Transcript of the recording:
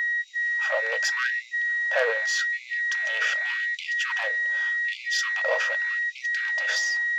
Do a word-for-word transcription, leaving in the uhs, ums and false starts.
from next month, parents will need to leave on these children. Use of alternatives.